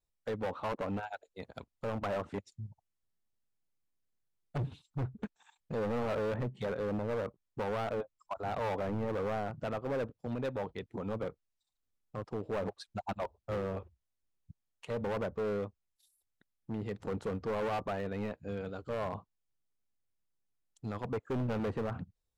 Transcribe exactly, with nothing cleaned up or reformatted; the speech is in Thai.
ไปบอกเขาต่อหน้าอะไรเงี้ยครับก็ต้องไปออฟฟิศเออไม่ว่าเออให้เกียรติเออมันก็แบบบอกว่าเออขอลาออกอะไรเงี้ยแบบว่าแต่เราก็ไม่ได้คงไม่ได้บอกเหตุผลว่าแบบเราถูกหวยหกสิบล้านหรอกเออแค่บอกว่าแบบเออมีเหตุผลส่วนตัวว่าไปอะไรเงี้ยเออแล้วก็เราก็ไปขึ้นเงินเลยใช่ปะ